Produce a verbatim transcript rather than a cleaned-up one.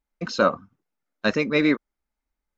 think so. I think maybe